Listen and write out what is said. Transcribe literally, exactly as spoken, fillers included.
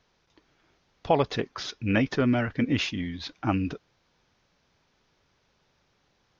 Politics, Native American issues, and